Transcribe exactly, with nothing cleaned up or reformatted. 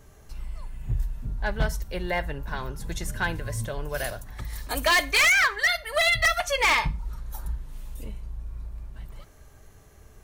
I've lost eleven pounds, which is kind of a stone, whatever. And goddamn, look, where the double chin at?